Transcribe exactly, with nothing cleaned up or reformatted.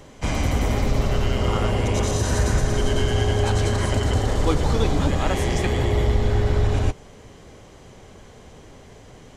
これ僕の今のあらすじですね。